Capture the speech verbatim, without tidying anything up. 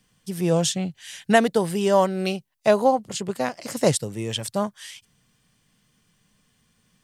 έχει βιώσει, να μην το βιώνει. Εγώ προσωπικά εχθές το βίωσα αυτό.